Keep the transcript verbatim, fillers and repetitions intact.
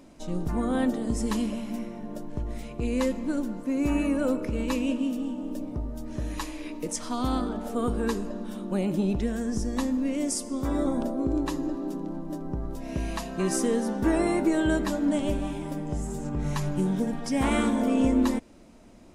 She wonders if it will be okay. It's hard for her when he doesn't respond. He says, babe, you look a mess. You look down in the